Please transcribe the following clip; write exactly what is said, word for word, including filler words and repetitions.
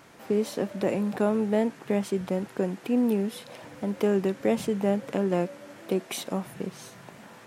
The office of the incumbent president continues until the president-elect takes office.